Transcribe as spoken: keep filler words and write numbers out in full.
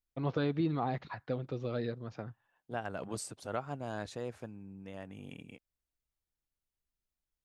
كانوا طيبين معاك حتى وانت صغير مثلا؟ لا لا، بص بصراحة انا شايف ان يعني